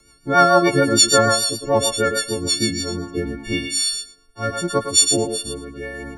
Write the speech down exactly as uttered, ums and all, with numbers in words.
Now we can discuss the prospects for the season in peace. I took up the sportsman again.